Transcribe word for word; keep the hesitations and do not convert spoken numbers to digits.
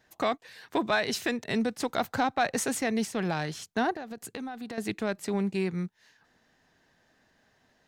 Kopf. Wobei ich finde, in Bezug auf Körper ist es ja nicht so leicht. Ne? Da wird es immer wieder Situationen geben,